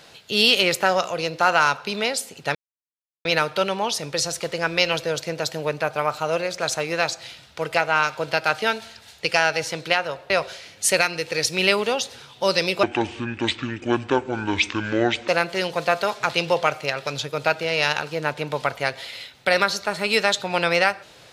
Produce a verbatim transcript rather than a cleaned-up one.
y está orientada a pymes y también a autónomos, empresas que tengan menos de doscientos cincuenta trabajadores. Las ayudas por cada contratación de cada desempleado serán de tres mil euros o de mil cuatrocientos cincuenta cuando estemos delante de un contrato a tiempo parcial, cuando se contrate a alguien a tiempo parcial. Pero además estas ayudas, como novedad,